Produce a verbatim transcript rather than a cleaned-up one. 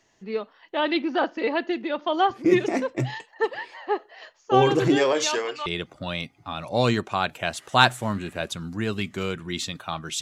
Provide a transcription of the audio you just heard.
diyor. Ya ne güzel seyahat ediyor falan diyor. Oradan yavaş yavaş. Data point on all your podcast platforms. We've had some really good recent conversations.